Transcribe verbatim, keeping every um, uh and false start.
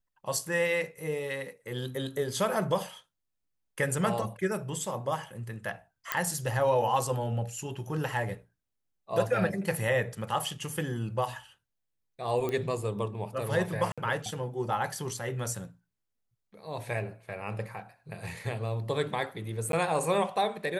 اصل آه، ال- ال- الشرق على البحر كان زمان تقف اه. كده تبص على البحر، انت انت حاسس بهوا وعظمه ومبسوط وكل حاجه. اه دلوقتي بقى مكان فعلا. كافيهات، ما تعرفش تشوف البحر. اه وجهة نظر برضو رفاهيه محترمة البحر فعلا. ما عادش موجوده على عكس بورسعيد مثلا. اه فعلا فعلا عندك حق. لا انا متفق معاك في دي، بس انا اصلا رحتها تقريبا